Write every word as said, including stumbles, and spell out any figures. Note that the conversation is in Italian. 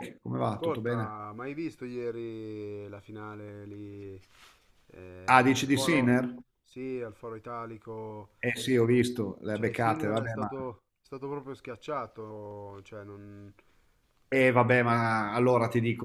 Come va? Tutto bene? Ascolta, ma hai visto ieri la finale lì Ah, eh, al dici di foro? Sinner? Sì, al foro italico. Eh sì, ho visto, le Cioè, beccate, Sinner è vabbè, ma... stato, è stato proprio schiacciato, cioè non... Eh vabbè, ma allora ti dico,